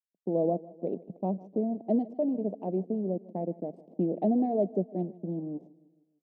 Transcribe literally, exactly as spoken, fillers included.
blow-up rape costume. And it's funny because obviously you like try to dress cute, and then there are like different themes